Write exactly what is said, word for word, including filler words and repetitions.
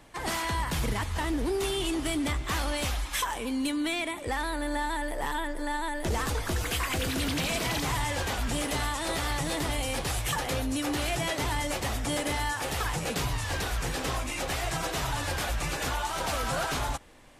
रातां नूं नींद ना आवे हाय नी मेरा लाल लाल लाल लाल लाल हाय नी मेरा लाल घगरा हाय नी मेरा लाल घगरा हाय